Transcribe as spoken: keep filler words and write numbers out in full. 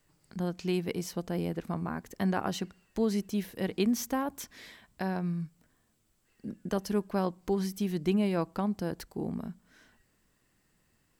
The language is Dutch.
dat het leven is wat dat jij ervan maakt. En dat als je positief erin staat, um, dat er ook wel positieve dingen jouw kant uitkomen.